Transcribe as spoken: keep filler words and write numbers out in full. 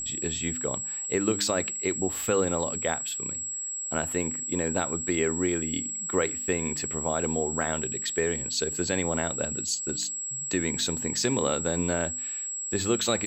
as you've gone, it looks like it will fill in a lot of gaps for me. And I think, you know, that would be a really great thing to provide a more rounded experience. So if there's anyone out there that's that's doing something similar, then uh, this looks like